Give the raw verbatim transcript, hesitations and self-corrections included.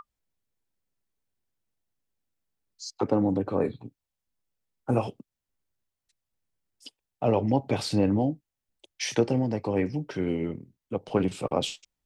Je suis totalement d'accord avec vous. Alors alors moi, personnellement, je suis totalement d'accord avec vous que la prolifération